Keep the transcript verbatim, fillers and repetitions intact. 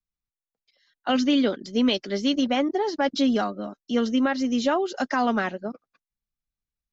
Els dilluns, dimecres i divendres vaig a ioga i els dimarts i dijous a ca la Marga.